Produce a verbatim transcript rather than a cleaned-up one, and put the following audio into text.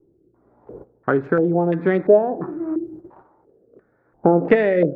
Are you sure you want to drink that? Okay.